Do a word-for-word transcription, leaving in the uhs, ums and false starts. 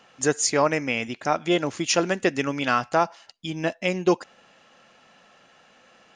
L'organizzazione medica viene ufficialmente denominata in endocrinologia.